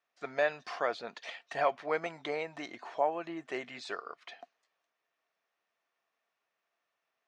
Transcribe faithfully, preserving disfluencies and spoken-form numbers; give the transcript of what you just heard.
the men present to help women gain the equality they deserved.